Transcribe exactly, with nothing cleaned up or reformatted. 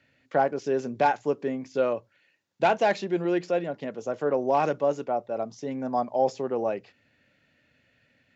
practices and bat flipping. So that's actually been really exciting on campus. I've heard a lot of buzz about that. I'm seeing them on all sort of like